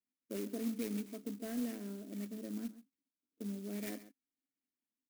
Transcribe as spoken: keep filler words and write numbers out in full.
Por ejemplo, en mi facultad, la, en la carrera más como barata,